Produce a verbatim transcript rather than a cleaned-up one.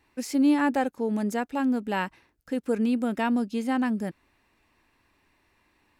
हरसेनि आदारखौ मोनजाफ्लाङोब्ला खैफोरनि मोगा मोगि जानांगोन.